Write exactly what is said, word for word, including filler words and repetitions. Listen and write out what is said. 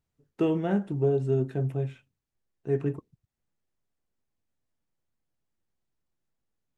Tomate ou base euh, crème fraîche? T'avais pris quoi?